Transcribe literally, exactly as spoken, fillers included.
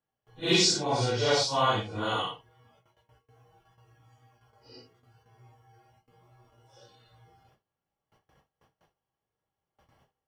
Asymbols are just fine for now.